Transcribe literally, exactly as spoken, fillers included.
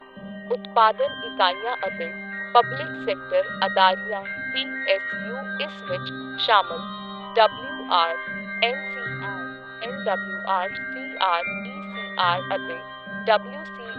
ਉਤਪਾਦਨ ਇਕਾਈਆਂ ਅਤੇ ਪਬਲਿਕ ਸੈਕਟਰ ਅਦਾਰਿਆਂ ਪੀ ਐਸ ਯੂ ਇਸ ਵਿੱਚ ਸ਼ਾਮਲ ਡਬਲਿਊ ਆਰ ਐਨ ਸੀ ਆਰ, ਐਨ W R, C R E C R ਅਤੇ ਡਬਲਿਊ ਸੀ